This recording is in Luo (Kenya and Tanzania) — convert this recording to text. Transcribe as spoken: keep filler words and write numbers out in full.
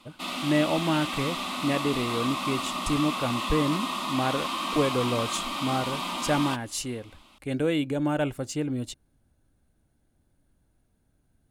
ne omake nyadiriyo nikech timo kampen mar kwedo loch mar chama achiel, kendo e higa mar aluf achiel mia ochiko